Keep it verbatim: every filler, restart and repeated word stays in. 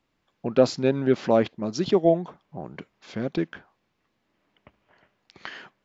Und das nennen wir vielleicht mal Sicherung und fertig.